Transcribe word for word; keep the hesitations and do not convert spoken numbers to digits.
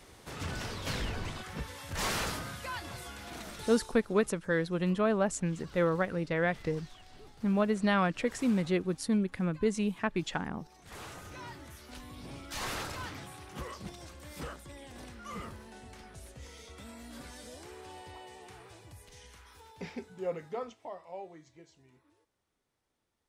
Those quick wits of hers would enjoy lessons if they were rightly directed, and what is now a tricksy midget would soon become a busy, happy child. Yo, the guns part always gets me.